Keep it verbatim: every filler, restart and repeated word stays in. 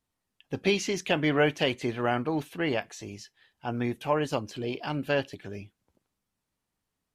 The pieces can be rotated around all three axes and moved horizontally and vertically.